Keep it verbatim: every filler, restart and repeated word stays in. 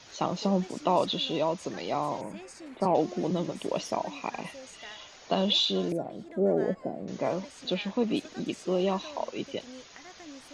想象不到就是要怎么样照顾那么多小孩。但是两个我想应该就是会比一个要好一点。